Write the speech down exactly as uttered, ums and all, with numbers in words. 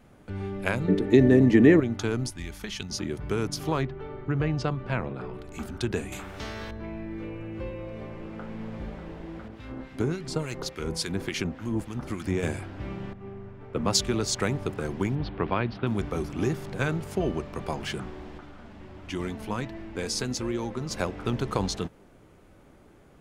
And in engineering terms, the efficiency of Bird's flight remains unparalleled even today. Birds are experts in efficient movement through the air. The muscular strength of their wings provides them with both lift and forward propulsion. During flight, their sensory organs help them to constantly